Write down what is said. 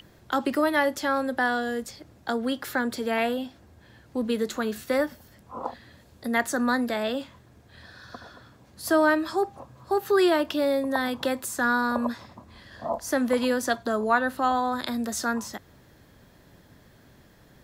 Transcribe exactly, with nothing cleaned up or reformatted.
I'll be going out of town about a week from today. Will be the twenty-fifth, and that's a Monday. So I'm hope hopefully I can uh, get some some videos of the waterfall and the sunset.